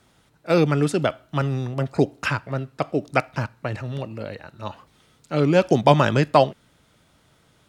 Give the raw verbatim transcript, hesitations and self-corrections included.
เออมันรู้สึกแบบมันมันขลุกขักมันตะกุกตะกักไปทั้งหมดเลยอ่ะเนาะเออเลือกกลุ่มเป้าหมายไม่ตรง